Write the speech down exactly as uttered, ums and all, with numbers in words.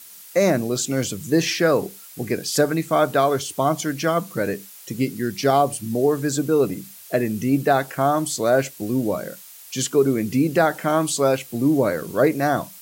And listeners of this show will get a seventy-five dollars sponsored job credit to get your jobs more visibility at Indeed.com slash Blue Wire. Just go to Indeed.com slash Blue Wire right now